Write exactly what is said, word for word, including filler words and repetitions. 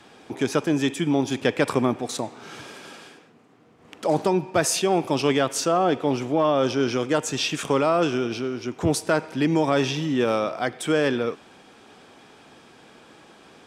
Donc certaines études montrent jusqu'à quatre-vingts pour cent. En tant que patient, quand je regarde ça et quand je, vois, je, je regarde ces chiffres-là, je, je, je constate l'hémorragie euh, actuelle.